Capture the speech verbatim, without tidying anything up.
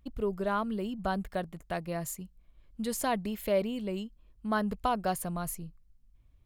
Programme ਲਈ ਬੰਦ ਕਰ ਦਿੱਤਾ ਗਿਆ ਸੀ ਜੋ ਸਾਡੀ ਫੈਰੀ ਲਈ ਮੰਦਭਾਗਾ ਸਮਾਂ ਸੀ।